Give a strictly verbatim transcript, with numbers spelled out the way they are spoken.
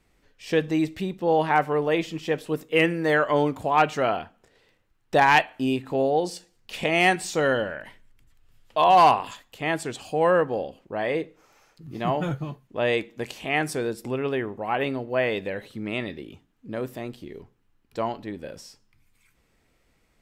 Should these people have relationships within their own quadra? That equals Cancer. Oh, Cancer's horrible, right? You know, like the cancer that's literally rotting away their humanity. No, thank you. Don't do this.